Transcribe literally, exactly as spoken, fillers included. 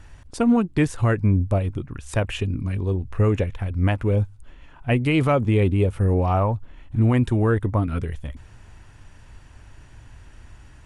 Somewhat disheartened by the reception my little project had met with, I gave up the idea for a while and went to work upon other things.